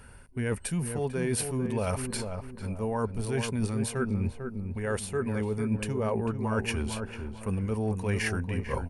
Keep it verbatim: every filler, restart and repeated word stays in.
We have two we full have two days' full food, days left, food left, and though our and position though our is uncertain, uncertain, we are certainly within two outward marches from the Middle Glacier Depot.